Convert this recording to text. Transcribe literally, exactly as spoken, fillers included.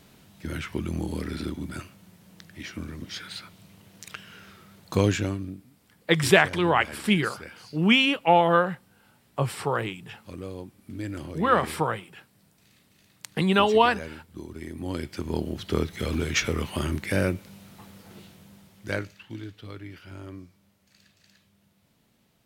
که مشغول مبارزه بودن ایشون رو میشناسن. کاشان Exactly right. Fear. We are afraid. We're afraid. And you know what?